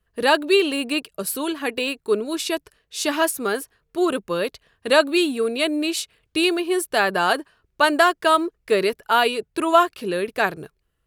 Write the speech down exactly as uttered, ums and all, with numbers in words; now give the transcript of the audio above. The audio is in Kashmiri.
رگبی لیگٕکۍ اصوٗل ہٹے کُنوُہ شیتھ شٚے ہَس منٛز پوٗرٕ پٲٹھۍ، رگبی یونین نِش ٹیمہِ ہٕنٛز تعداد پنداہ کم کٔرِتھ آیہِ ترٛواہ کھلٲڑۍ کرنہٕ۔